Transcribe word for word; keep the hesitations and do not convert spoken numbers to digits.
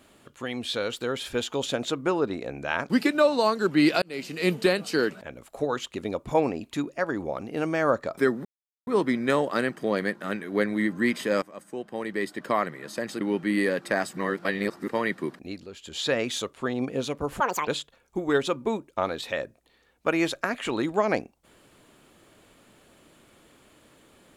Freem says there's fiscal sensibility in that. We can no longer be a nation indentured. And of course, giving a pony to everyone in America. There will be no unemployment when we reach a, a full pony-based economy. Essentially, we'll be uh, tasked north by pony poop. Needless to say, Supreme is a performance artist who wears a boot on his head. But he is actually running.